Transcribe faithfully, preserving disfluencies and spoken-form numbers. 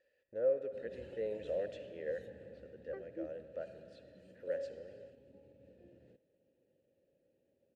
No, the pretty things aren't here, said the demigod in buttons, caressingly.